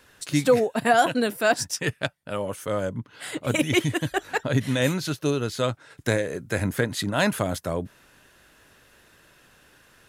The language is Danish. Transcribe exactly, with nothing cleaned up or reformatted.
stod herrederne først. Ja, der var også fyrre af dem. Og, de, og i den anden så stod der så, da, da han fandt sin egen fars dagbog.